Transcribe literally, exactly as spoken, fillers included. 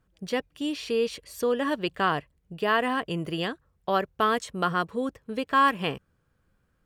जबकि शेष सोलह विकार, ग्यारह इंद्रियाँ और पाँच महाभूत विकार हैं।